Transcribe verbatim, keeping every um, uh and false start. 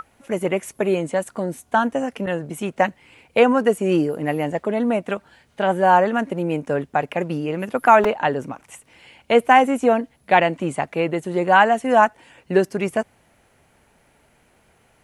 ofrecer experiencias constantes a quienes nos visitan, hemos decidido, en alianza con el Metro, trasladar el mantenimiento del Parque Arví y el Metrocable a los martes. Esta decisión garantiza que desde su llegada a la ciudad, los turistas